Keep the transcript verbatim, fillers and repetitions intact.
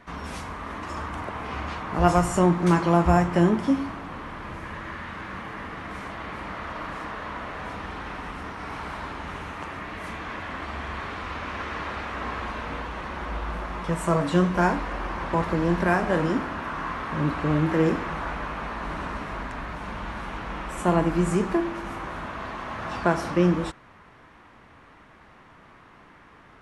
A lavação com máquina lavar tanque. Aqui é a sala de jantar, porta de entrada ali, onde eu entrei. Sala de visita, espaço bem gostoso.